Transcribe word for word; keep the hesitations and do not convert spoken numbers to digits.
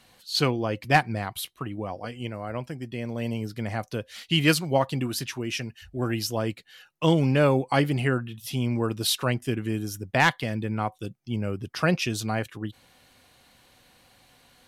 So like that maps pretty well. I, you know, I don't think that Dan Lanning is going to have to, he doesn't walk into a situation where he's like, oh no, I've inherited a team where the strength of it is the back end and not the, you know, the trenches. And I have to re